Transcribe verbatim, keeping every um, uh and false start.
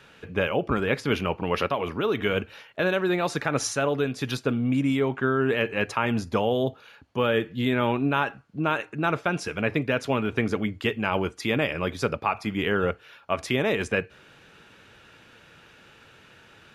the opener, the X Division opener, which I thought was really good. And then everything else, it kind of settled into just a mediocre, at, at times dull, but, you know, not not not offensive. And I think that's one of the things that we get now with T N A. And like you said, the Pop T V era of T N A is that